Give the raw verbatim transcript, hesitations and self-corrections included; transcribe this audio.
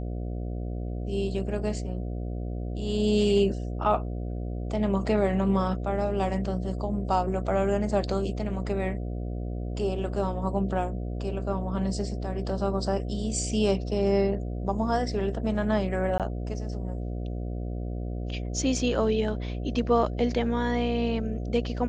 Sí, yo creo que sí. Y ah, tenemos que ver nomás para hablar entonces con Pablo, para organizar todo y tenemos que ver qué es lo que vamos a comprar, qué es lo que vamos a necesitar y todas esas cosas. Y si es que vamos a decirle también a Nair, ¿verdad? Que se sume. Sí, sí, obvio. Y tipo, el tema de, de que